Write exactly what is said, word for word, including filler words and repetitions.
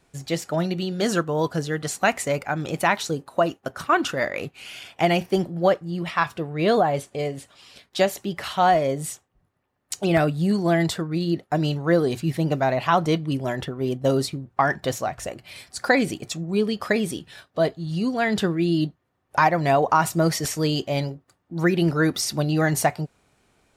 is just going to be miserable because you're dyslexic. Um, it's actually quite the contrary. And I think what you have to realize is just because, you know, you learn to read. I mean, really, if you think about it, how did we learn to read, those who aren't dyslexic? It's crazy. It's really crazy. But you learn to read, I don't know, osmosisly in reading groups when you were in second